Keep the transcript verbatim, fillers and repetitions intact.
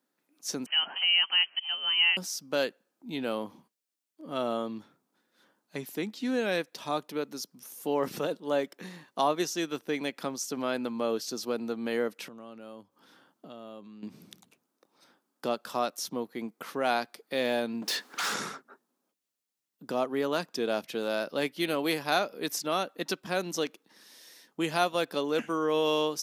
since, but you know, um, I think you and I have talked about this before, but like, obviously the thing that comes to mind the most is when the mayor of Toronto, um, got caught smoking crack and got reelected after that. Like, you know, we have, it's not, it depends, like, we have like a liberal